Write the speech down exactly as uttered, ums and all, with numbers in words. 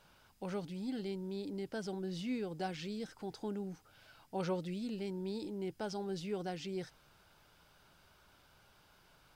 Aujourd'hui, l'ennemi n'est pas en mesure d'agir contre nous. Aujourd'hui, l'ennemi n'est pas en mesure d'agir